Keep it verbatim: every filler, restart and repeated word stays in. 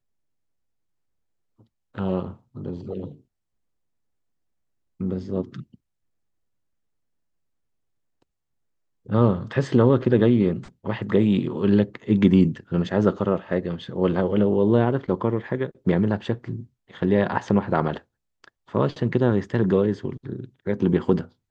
اه بالظبط. بالظبط. اه تحس ان هو كده جاي واحد جاي يقول لك ايه الجديد، انا مش عايز اكرر حاجه، مش ولا ولا والله عارف لو كرر حاجه بيعملها بشكل يخليها احسن واحد عملها. فهو عشان كده يستاهل الجوائز والحاجات اللي بياخدها.